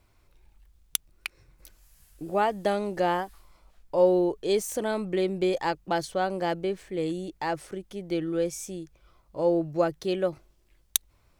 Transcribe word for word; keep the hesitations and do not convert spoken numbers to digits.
Guadanga ou esseran blembe akpasoa nga beflei Afrique de l'Ouest ou Boakelo.